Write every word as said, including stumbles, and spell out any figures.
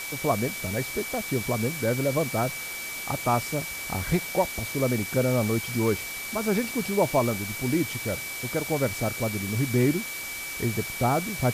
O Flamengo está na expectativa, o Flamengo deve levantar a taça, a Recopa Sul-Americana na noite de hoje. Mas a gente continua falando de política. Eu quero conversar com Adelino Ribeiro, ex-deputado,